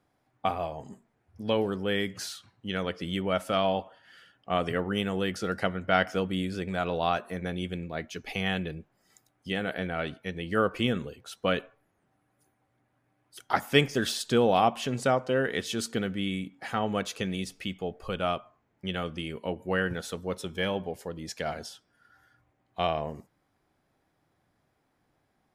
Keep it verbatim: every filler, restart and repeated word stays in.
um, lower leagues, you know, like the U F L, uh, the arena leagues that are coming back, they'll be using that a lot. And then even like Japan and, yeah, and uh, in the European leagues. But I think there's still options out there. It's just going to be how much can these people put up, you know, the awareness of what's available for these guys. Um,